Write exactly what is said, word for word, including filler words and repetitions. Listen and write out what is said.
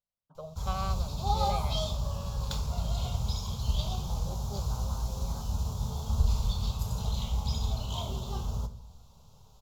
ตรงข้ามมันชื่ออะไรนะรู้สึกอะไรอะ